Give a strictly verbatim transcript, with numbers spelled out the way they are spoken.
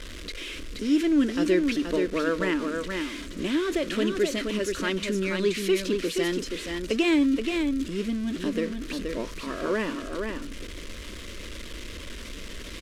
Even when Even other people, other were, people around. were around. Now that twenty percent has climbed to nearly fifty percent, again, again, even when even other when people, people are around. around.